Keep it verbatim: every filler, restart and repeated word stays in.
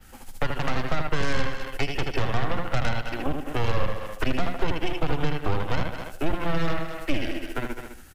personalitate eccezională care a ținut prima cu timpul de formă un film.